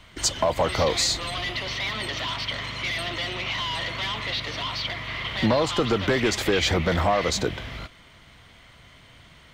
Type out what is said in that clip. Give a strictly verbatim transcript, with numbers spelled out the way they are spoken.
off our coast. Into a salmon disaster, you know, and then we had a groundfish disaster. Most of the biggest fish have been harvested.